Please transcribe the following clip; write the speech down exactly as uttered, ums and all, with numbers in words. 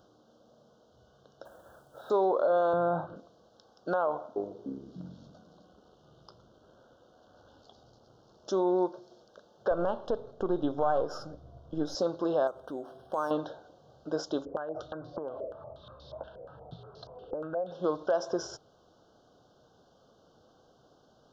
So uh, now to connect it to the device, you simply have to find this device and pair, and then you'll press this